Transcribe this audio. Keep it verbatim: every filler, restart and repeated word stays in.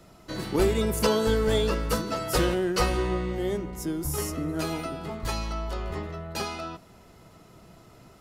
Waiting for the rain to turn into snow.